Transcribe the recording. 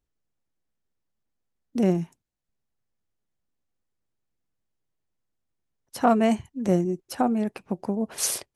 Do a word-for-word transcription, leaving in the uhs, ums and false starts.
네. 처음에, 네, 처음에 이렇게 볶고,